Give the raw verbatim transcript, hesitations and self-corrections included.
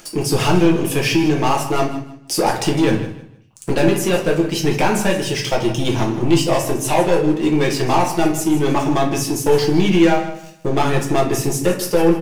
und zu handeln und verschiedene Maßnahmen zu aktivieren. Und damit Sie auch da wirklich eine ganzheitliche Strategie haben und nicht aus dem Zauberhut irgendwelche Maßnahmen ziehen, wir machen mal ein bisschen Social Media, wir machen jetzt mal ein bisschen Stepstone,